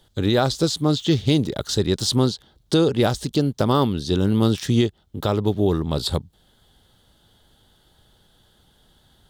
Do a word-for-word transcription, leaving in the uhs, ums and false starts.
رِیاستَس منٛز چھِ ہیٚنٛدۍ اکثریتَس منٛز، تہٕ رِیاست کٮ۪ن تمام ضِلعن منٛز چھُ یہِ غلبہٕ وول مذہب۔